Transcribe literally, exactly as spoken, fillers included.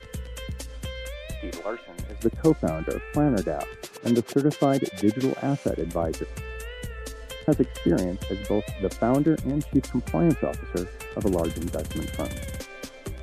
Steve Larson is the co-founder of PlannerDAO and the Certified Digital Asset Advisor. He has experience as both the founder and chief compliance officer of a large investment firm.